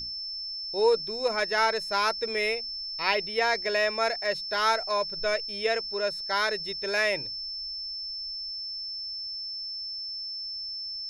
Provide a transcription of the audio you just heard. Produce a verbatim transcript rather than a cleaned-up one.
ओ दू हजार सातमे idea glamour star of the year पुरस्कार जितलनि।